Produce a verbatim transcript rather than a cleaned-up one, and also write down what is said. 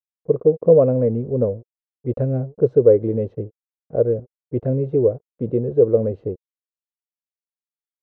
फोरखौ खोमानांनायनि उनाव बिथाङा गोसो बायग्लिनायसै आरो बिथांनि जिउआ बिदिनो जोबलांनायसै।